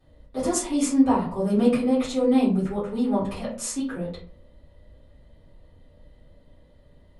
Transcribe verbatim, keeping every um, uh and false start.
Let us hasten back, or they may connect your name with what we want kept secret.